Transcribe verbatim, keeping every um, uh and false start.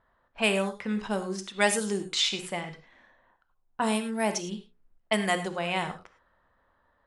Pale, composed, resolute, she said, "I am ready," and led the way out.